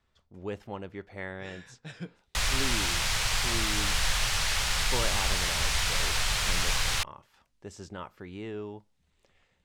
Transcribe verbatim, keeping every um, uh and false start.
with one of your parents. Please, please, for Adam and I's sake, turn this one off. This is not for you.